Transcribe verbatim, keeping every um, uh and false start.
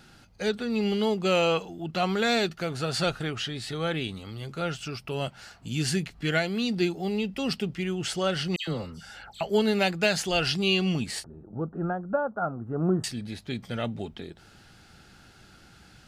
Это немного утомляет, как засахарившееся варенье. Мне кажется, что язык пирамиды, он не то что переусложнен, а он иногда сложнее мысли. Вот иногда там, где мысль действительно работает,